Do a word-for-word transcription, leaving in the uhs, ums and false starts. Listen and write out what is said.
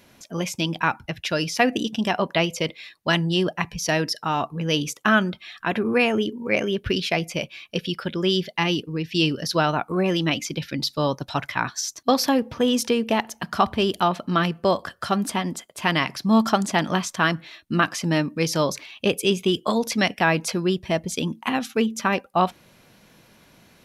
listening app of choice so that you can get updated when new episodes are released. And I'd really, really appreciate it if you could leave a review as well. That really makes a difference for the podcast. Also, please do get a copy of my book, Content ten X, More Content, Less Time, Maximum Results. It is the ultimate guide to repurposing every type of